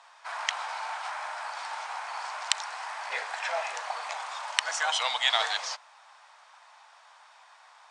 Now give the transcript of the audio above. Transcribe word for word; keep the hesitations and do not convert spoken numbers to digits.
Here, try here quick. Okay, so I'm gonna get out of this.